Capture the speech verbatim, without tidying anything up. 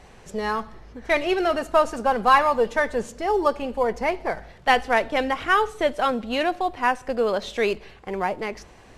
Now, Karen, even though this post has gone viral, the church is still looking for a taker. That's right, Kim. The house sits on beautiful Pascagoula Street and right next